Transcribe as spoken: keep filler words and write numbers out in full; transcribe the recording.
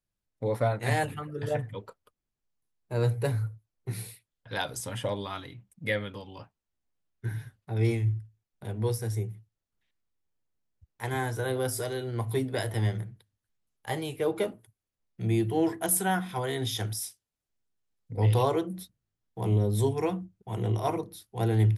هو فعلا يا اخر الحمد اخر لله. كوكب. ثبتها. لا بس ما شاء الله عليك جامد والله. حبيبي. طيب بص يا سيدي، انا هسألك بقى السؤال النقيض بقى تماما. انهي كوكب بيدور اسرع حوالين الشمس؟ ماشي. عطارد ولا الزهرة ولا الارض ولا نبتون؟